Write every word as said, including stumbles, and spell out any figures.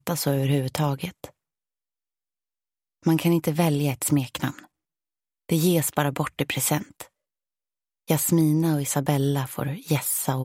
heta så överhuvudtaget. Man kan inte välja ett smeknamn. Det ges bara bort i present. Jasmina och Isabella får Jessa och